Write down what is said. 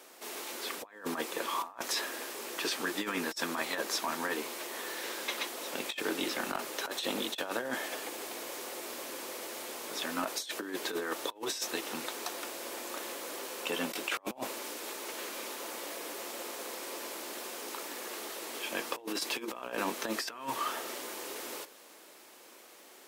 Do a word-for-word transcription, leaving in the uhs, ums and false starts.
This wire might get hot. Just reviewing this in my head so I'm ready. Let's make sure these are not touching each other. Because they're not screwed to their posts, they can get into trouble. Should I pull this tube out? I don't think so.